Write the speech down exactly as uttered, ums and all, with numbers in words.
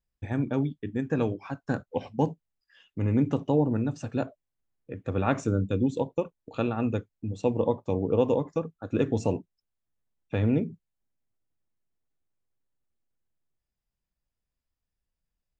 فاهم قوي ان انت لو حتى احبطت من ان انت تطور من نفسك، لا، انت بالعكس، ده انت دوس اكتر وخلي عندك مثابره اكتر واراده اكتر، هتلاقيك وصلت. فاهمني؟